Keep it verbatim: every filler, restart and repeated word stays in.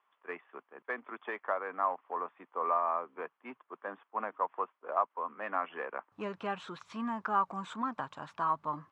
trei sute. Pentru cei care n-au folosit-o la gătit, putem spune că a fost apă menajeră. El chiar susține că a consumat această apă.